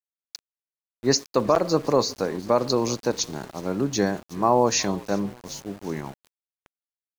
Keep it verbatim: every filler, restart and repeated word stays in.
Jest to bardzo proste i bardzo użyteczne, ale ludzie mało się tem posługują